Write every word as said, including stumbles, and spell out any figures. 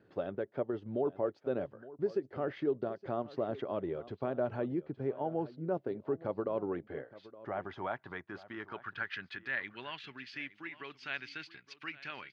plan that covers more parts than ever. Visit carshield.com slash audio to find out how you could pay almost nothing for covered auto repairs. Drivers who activate this vehicle protection today will also receive free roadside assistance, free towing,